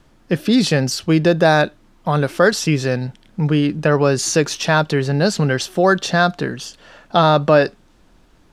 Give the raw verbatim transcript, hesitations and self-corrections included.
Ephesians, we did that on the first season. We there was six chapters. In this one, there's four chapters. Uh, but